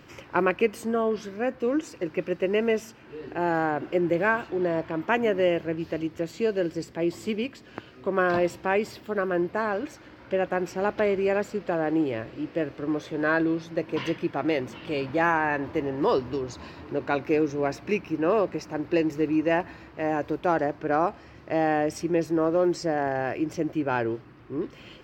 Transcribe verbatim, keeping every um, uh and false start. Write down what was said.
Amb aquests nous rètols el que pretenem és endegar una campanya de revitalització dels espais cívics com a espais fonamentals per atançar la paeria a la ciutadania i per promocionar l'ús d'aquests equipaments, que ja en tenen molt d'ús. No cal que us ho expliqui, no? Que estan plens de vida a tota hora, però si més no, doncs incentivar-ho.